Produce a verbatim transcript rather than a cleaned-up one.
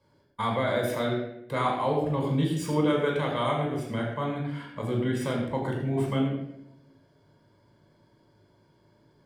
Aber er ist halt da auch noch nicht so der Veterane, das merkt man, also durch sein Pocket Movement.